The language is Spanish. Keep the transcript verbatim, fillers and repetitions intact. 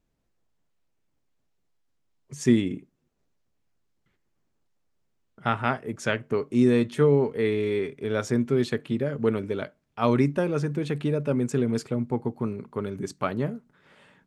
Sí, ajá, exacto. Y de hecho, eh, el acento de Shakira, bueno, el de la... Ahorita el acento de Shakira también se le mezcla un poco con, con el de España,